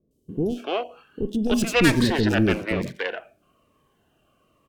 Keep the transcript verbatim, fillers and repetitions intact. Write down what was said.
ότι δεν αξίζει να επενδύω εκεί πέρα.